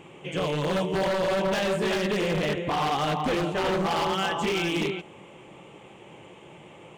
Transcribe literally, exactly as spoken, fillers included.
जो वो नजर है पाक हाजी